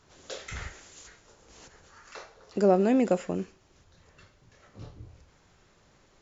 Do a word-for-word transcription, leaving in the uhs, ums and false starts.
головной мегафон